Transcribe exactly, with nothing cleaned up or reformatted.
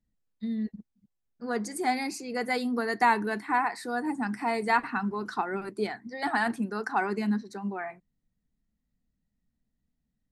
嗯，我之前认识一个在英国的大哥，他说他想开一家韩国烤肉店，这边好像挺多烤肉店都是中国人。